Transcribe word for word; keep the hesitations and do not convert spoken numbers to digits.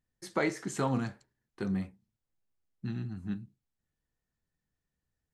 países que são, né? Também. Uhum.